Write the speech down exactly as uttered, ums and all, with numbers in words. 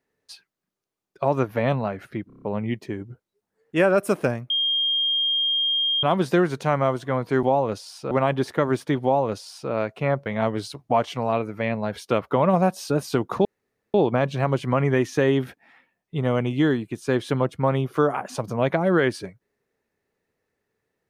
all the van life people on YouTube. Yeah, that's a thing. And I was there was a time I was going through Wallace uh, when I discovered Steve Wallace uh, camping. I was watching a lot of the van life stuff, going, "Oh, that's that's so cool! Imagine how much money they save. You know, in a year, you could save so much money for something like iRacing."